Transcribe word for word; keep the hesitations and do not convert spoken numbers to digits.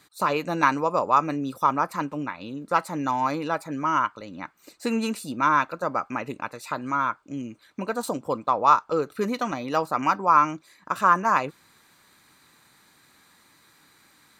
ไซส์นั้นๆว่าแบบว่ามันมีความลาดชันตรงไหนลาดชันน้อยลาดชันมากอะไรเงี้ยซึ่งยิ่งถี่มากก็จะแบบหมายถึงอาจจะชันมากอืมมันก็จะส่งผลต่อว่าเออพื้นที่ตรงไหนเราสามารถวางอาคารได้